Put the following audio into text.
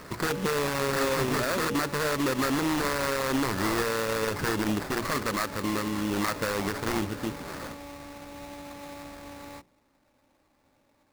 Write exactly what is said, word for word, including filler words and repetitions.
كنت معناتها من نهدي سيد المسؤول الخلطة معناتها معناتها يسرين هكي